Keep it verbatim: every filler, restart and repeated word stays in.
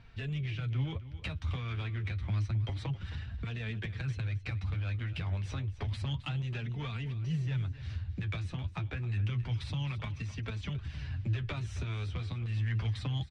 Yannick Jadot, quatre virgule quatre-vingt-cinq pour cent. Valérie Pécresse avec quatre virgule quarante-cinq pour cent. Anne Hidalgo arrive dixième, dépassant à peine les deux pour cent. La participation dépasse soixante-dix-huit pour cent.